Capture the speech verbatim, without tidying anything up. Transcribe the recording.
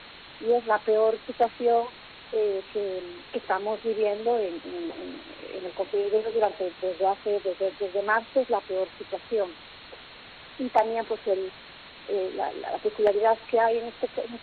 y es la peor situación eh, que, que estamos viviendo en, en, en el confinamiento durante desde hace desde, desde marzo. Es la peor situación, y también pues el, eh, la, la peculiaridad que hay en este, en